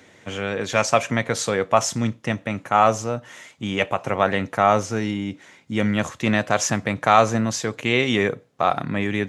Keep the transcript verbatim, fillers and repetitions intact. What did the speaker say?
Já, já sabes como é que eu sou. Eu passo muito tempo em casa e é para trabalhar em casa e, e a minha rotina é estar sempre em casa e não sei o quê. E pá, a maioria